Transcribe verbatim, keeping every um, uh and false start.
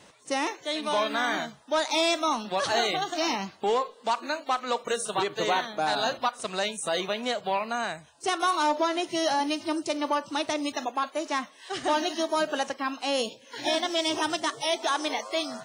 ចាចេញវល់ណាវល់អេបងវល់អេចាព្រោះបត់ហ្នឹងបត់លោកព្រឹទ្ធសវត្ថិទេឥឡូវបត់សំឡេងស្រីវិញនេះវល់ណាចាបងវល់នេះគឺនាងខ្ញុំចេញនៅវល់ថ្មីតែមានតែបត់ទេចាវល់នេះគឺវល់ផលិតកម្ម A A ហ្នឹងមានន័យថាមិនថា A គឺអត់មានអ្នកទិញ